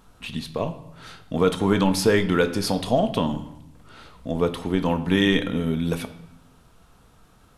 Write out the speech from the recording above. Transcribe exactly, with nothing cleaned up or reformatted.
n'utilise pas. On va trouver dans le seigle de la T cent trente. On va trouver dans le blé euh, la...